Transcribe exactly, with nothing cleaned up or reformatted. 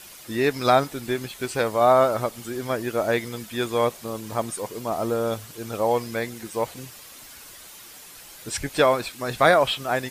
In jedem Land, in dem ich bisher war, hatten sie immer ihre eigenen Biersorten und haben es auch immer alle in rauen Mengen gesoffen. Es gibt ja auch, ich, ich war ja auch schon einige